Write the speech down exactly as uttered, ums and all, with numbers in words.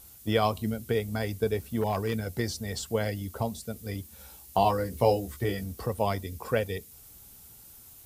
the argument being made that if you are in a business where you constantly are involved in providing credit